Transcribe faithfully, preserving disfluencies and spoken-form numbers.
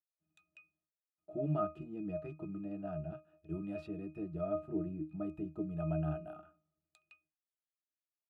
Kuma akinyie mĩaka ikũmi na ĩnana, rĩu nĩ acerete nja wa bũrũri maita ikũmi na manana.